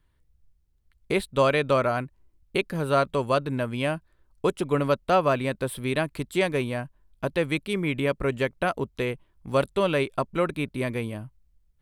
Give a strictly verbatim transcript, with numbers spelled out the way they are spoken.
ਇਸ ਦੌਰੇ ਦੌਰਾਨ ਇੱਕ ਹਜ਼ਾਰ ਤੋਂ ਵੱਧ ਨਵੀਆਂ, ਉੱਚ ਗੁਣਵੱਤਾ ਵਾਲੀਆਂ ਤਸਵੀਰਾਂ ਖਿੱਚੀਆਂ ਗਈਆਂ ਅਤੇ ਵਿਕੀਮੀਡੀਆ ਪ੍ਰੋਜੈਕਟਾਂ ਉੱਤੇ ਵਰਤੋਂ ਲਈ ਅਪਲੋਡ ਕੀਤੀਆਂ ਗਈਆਂ।